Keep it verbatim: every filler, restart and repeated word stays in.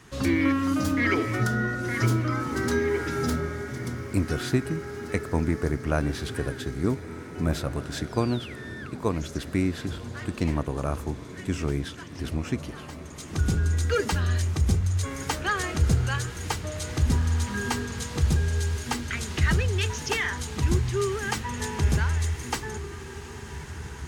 Intercity, εκπομπή περιπλάνησης και ταξιδιού μέσα από τις εικόνες, εικόνες της ποίησης, του κινηματογράφου, της ζωής, της μουσικής.